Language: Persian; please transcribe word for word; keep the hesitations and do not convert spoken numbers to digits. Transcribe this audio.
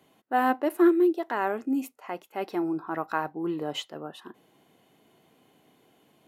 و بفهمن که قرار نیست تک تک اونها رو قبول داشته باشن.